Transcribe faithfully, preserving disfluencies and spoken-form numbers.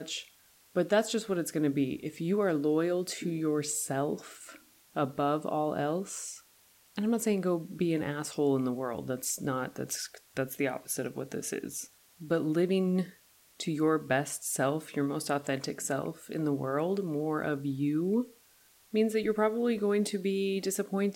but that's just what it's going to be. If you are loyal to yourself above all else, and I'm not saying go be an asshole in the world. That's not, that's, that's the opposite of what this is. But living to your best self, your most authentic self in the world, more of you, means that you're probably going to be disappointed